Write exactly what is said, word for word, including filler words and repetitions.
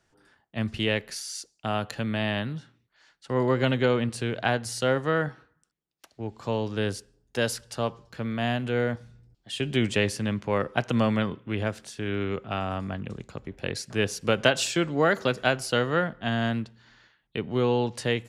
npx uh, command. So we're going to go into add server. We'll call this desktop commander. I should do JSON import. At the moment, we have to uh, manually copy paste this, but that should work. Let's add server, and it will take